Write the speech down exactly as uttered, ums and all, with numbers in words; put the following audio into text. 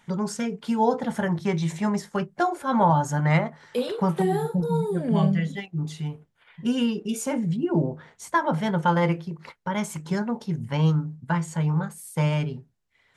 Eu não sei que outra franquia de filmes foi tão famosa, né? Quanto quanto Harry Potter, Então, gente. E, e você viu? Você estava vendo, Valéria, que parece que ano que vem vai sair uma série.